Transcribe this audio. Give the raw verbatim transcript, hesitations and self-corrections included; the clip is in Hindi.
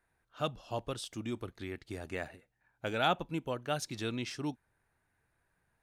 हब हॉपर स्टूडियो पर क्रिएट किया गया है। अगर आप अपनी पॉडकास्ट की जर्नी शुरू